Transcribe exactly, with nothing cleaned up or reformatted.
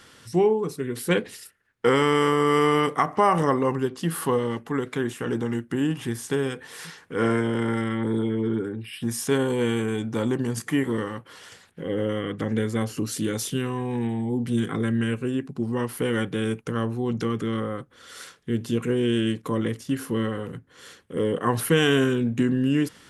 Faut, ce que je fais. Euh, à part l'objectif euh, pour lequel je suis allé dans le pays, j'essaie euh, j'essaie d'aller m'inscrire euh, euh, dans des associations ou bien à la mairie pour pouvoir faire des travaux d'ordre, euh, je dirais, collectif, euh, euh, afin de mieux